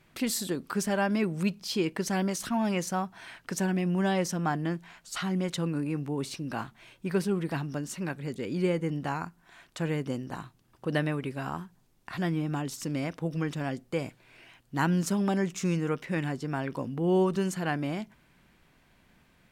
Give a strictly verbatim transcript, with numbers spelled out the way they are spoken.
필수적 그 사람의 위치에 그 사람의 상황에서 그 사람의 문화에서 맞는 삶의 정욕이 무엇인가 이것을 우리가 한번 생각을 해줘야 이래야 된다 저래야 된다. 그다음에 우리가 하나님의 말씀에 복음을 전할 때 남성만을 주인으로 표현하지 말고 모든 사람의